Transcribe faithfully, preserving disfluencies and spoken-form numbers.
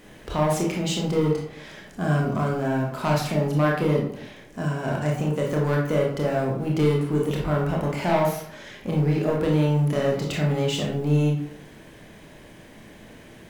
Policy Commission did um, on the cost trends market. Uh, I think that the work that uh, we did with the Department of Public Health in reopening the determination of need